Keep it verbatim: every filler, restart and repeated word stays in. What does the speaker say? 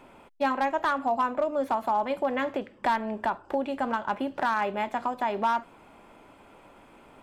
อย่างไรก็ตามขอความร่วมมือสสไม่ควรนั่งติดกันกับผู้ที่กำลังอภิปรายแม้จะเข้าใจว่า